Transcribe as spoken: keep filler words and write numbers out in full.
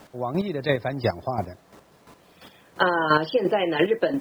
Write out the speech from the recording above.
王毅的这番讲话的？啊、呃，现在呢，日本